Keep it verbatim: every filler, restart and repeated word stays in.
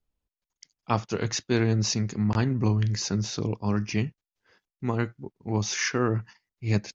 After experiencing a mind-blowing sensual orgy, Mark was sure he had